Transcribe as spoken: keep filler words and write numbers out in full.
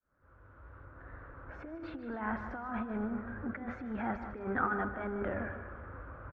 Since you last saw him, Gussie has been on a bender.